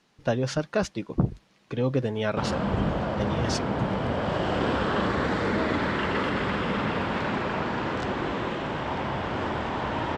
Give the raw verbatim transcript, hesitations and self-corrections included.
comentario sarcástico. Creo que tenía razón. Tenía cinco.